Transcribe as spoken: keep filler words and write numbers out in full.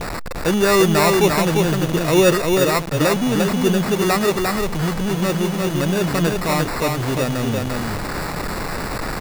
en jou navorsing ouer ouer rap bly doen en dit is belangrik belangrik moet moet maar minder van dit kaart vat hoe dan nou